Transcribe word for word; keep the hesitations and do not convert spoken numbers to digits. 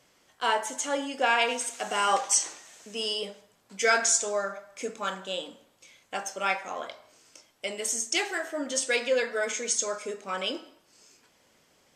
uh, to tell you guys about the drugstore coupon game. That's what I call it. And this is different from just regular grocery store couponing.